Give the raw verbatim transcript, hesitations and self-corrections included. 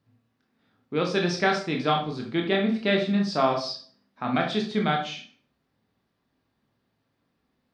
We also discussed the examples of good gamification in SaaS, how much is too much,